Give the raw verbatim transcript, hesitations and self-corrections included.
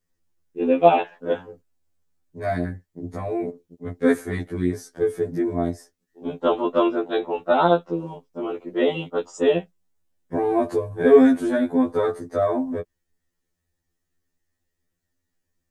de levar, né? É, então, é perfeito isso, perfeito demais. Então voltamos a entrar em contato semana que vem, pode ser? Pronto, eu entro já em contato e tal.